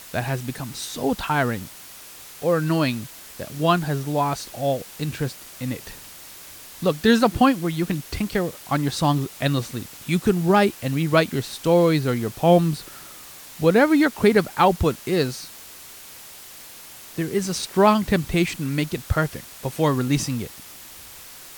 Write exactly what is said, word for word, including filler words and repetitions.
that has become so tiring or annoying that one has lost all interest in it. Look, there's a point where you can tinker on your songs endlessly. You can write and rewrite your stories or your poems. Whatever your creative output is, there is a strong temptation to make it perfect before releasing it.